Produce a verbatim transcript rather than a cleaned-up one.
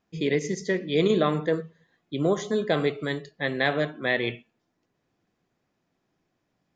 He resisted any long-term emotional commitment and never married.